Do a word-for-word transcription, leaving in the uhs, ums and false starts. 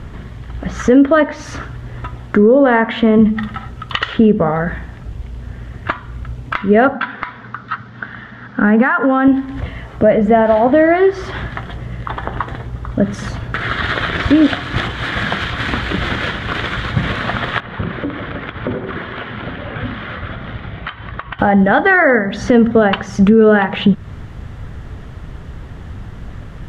a simplex dual action T-bar. Yep, I got one, but is that all there is? Let's see. Another simplex dual action.